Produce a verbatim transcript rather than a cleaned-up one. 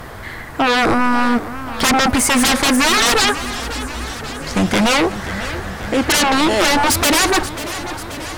que eu não precisei fazer nada, você entendeu? E pra mim, eu não esperava